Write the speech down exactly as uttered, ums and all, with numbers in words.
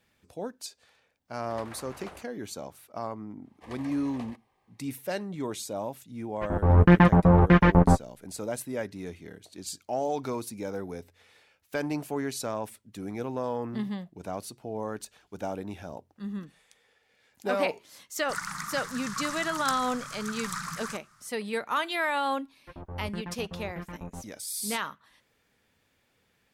Port. Um, so take care of yourself. Um, when you defend yourself, you are protecting your own self. And so that's the idea here. It all goes together with fending for yourself, doing it alone, mm-hmm. without support, without any help. Mm-hmm. Now, okay, so so you do it alone, and you okay. So you're on your own, and you take care of things. Yes. Now,